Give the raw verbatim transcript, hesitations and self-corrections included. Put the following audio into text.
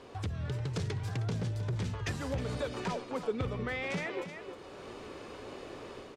If your woman steps out with another man,